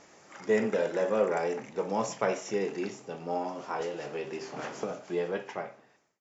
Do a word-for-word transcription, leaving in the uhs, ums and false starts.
then the level right the more spicier it is the more higher level it is so we ever tried